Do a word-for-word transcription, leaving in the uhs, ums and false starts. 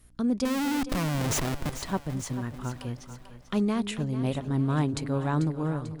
On the day I found myself with tuppence in my pocket, I naturally made up my mind to go round the world.